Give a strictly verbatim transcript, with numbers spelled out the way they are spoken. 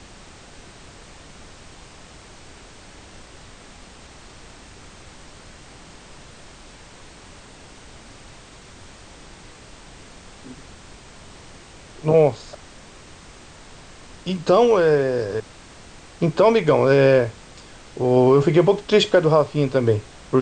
Nossa. Então, é. Então, amigão, é. o- Eu fiquei um pouco triste por causa do Rafinha também.